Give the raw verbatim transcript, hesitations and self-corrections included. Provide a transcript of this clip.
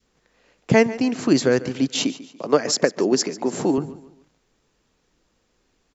Canteen food is relatively cheap, but not expect to always get good food.